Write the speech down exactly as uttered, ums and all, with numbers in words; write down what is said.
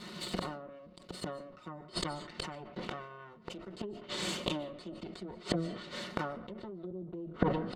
um, some cardstock type uh, paper tape and taped it to it. So um, it's a little big for this